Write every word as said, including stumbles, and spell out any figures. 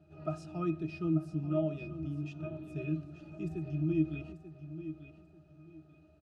Was heute schon zu neuen Diensten zählt, ist die Möglichkeit,